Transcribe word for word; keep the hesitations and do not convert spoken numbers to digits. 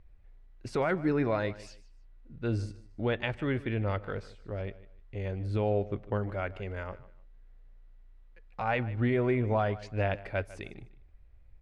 So I really liked the when after we defeated Nokris, right, and Zol, the Worm God, came out. I really liked that cutscene.